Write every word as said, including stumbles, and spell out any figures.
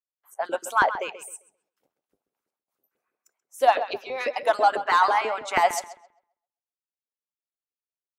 So it looks like this. So if you've got a lot of ballet or jazz